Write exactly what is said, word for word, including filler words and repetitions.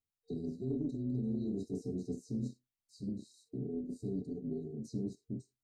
Das ist irgendwie, das ist ziemlich, ziemlich äh, gefällt und mir ziemlich gut.